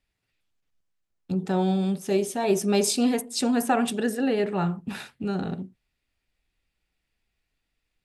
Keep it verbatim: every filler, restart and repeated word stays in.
Então, não sei se é isso, mas tinha, res- tinha um restaurante brasileiro lá. Na-